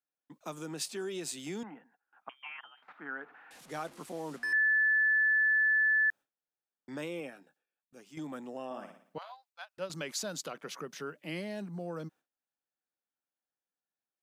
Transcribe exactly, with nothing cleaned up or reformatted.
of the mysterious union of the Spirit, God performed man, the human line. Well, that does make sense, Doctor Scripture, and more